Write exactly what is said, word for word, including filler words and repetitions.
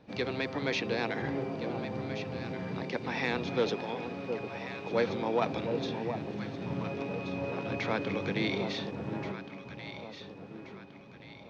Given me permission to enter. Given me permission to enter. I kept my hands visible, away from my weapons. And I tried to look at ease.